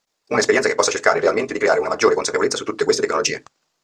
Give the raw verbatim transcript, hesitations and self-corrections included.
Un'esperienza che possa cercare realmente di creare una maggiore consapevolezza su tutte queste tecnologie.